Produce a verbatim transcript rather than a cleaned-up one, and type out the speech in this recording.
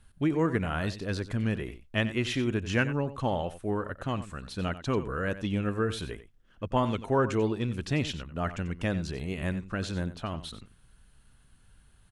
We organized as a committee and issued a general call for a conference in October at the university, upon the cordial invitation of Doctor McKenzie and President Thompson.